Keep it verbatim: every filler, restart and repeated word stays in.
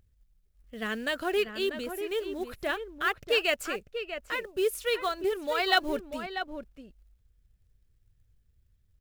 রান্নাঘরের এই বেসিনের মুখটা আটকে গেছে আর বিশ্রী গন্ধের ময়লা ভর্তি।